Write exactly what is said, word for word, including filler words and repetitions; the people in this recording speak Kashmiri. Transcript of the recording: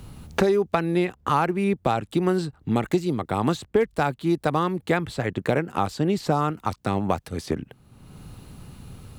تھٲیِو پنٛنہِ آر وی پارکہِ منٛز مرکٔزی مقامس پٮ۪ٹھ تاکہ تمام کیمپ سائٹہٕ کرن آسٲنی سان اتھ تام وتھ حٲصِل۔